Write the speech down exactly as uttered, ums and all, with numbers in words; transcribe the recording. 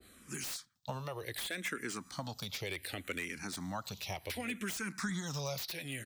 There's well, remember, Accenture is a publicly traded company. It has a market cap of twenty percent per year the last ten years.